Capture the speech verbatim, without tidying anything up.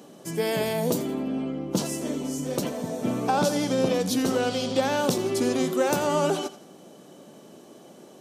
I'll even let you run me down to the ground.